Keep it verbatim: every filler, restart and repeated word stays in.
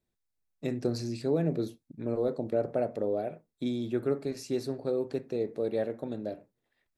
Entonces dije, bueno, pues me lo voy a comprar para probar y yo creo que sí es un juego que te podría recomendar.